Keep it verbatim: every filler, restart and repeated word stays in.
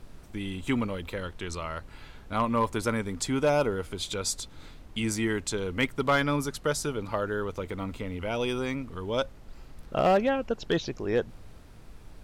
the humanoid characters are. And I don't know if there's anything to that, or if it's just easier to make the binos expressive and harder with like an Uncanny Valley thing, or what? Uh, yeah, that's basically it.